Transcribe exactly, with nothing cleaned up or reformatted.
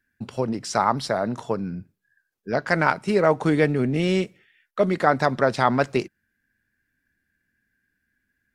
พลอีก สามแสน คนและขณะที่เราคุยกันอยู่นี้ก็มีการทำประชามติ